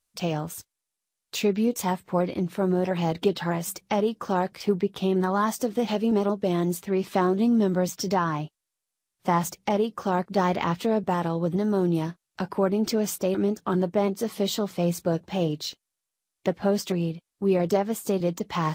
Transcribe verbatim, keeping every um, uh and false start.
Tales. Tributes have poured in from Motorhead guitarist Eddie Clarke, who became the last of the heavy metal band's three founding members to die. Fast Eddie Clarke died after a battle with pneumonia, according to a statement on the band's official Facebook page. The post read, "We are devastated to pass